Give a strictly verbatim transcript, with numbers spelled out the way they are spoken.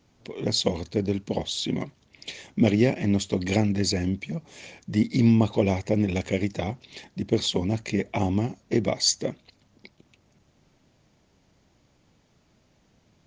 la sorte del prossimo. Maria è il nostro grande esempio di immacolata nella carità, di persona che ama e basta.